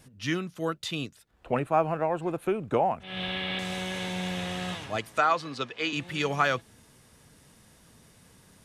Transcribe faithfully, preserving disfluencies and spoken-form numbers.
June fourteenth. twenty-five hundred dollars worth of food gone. Like thousands of A E P Ohio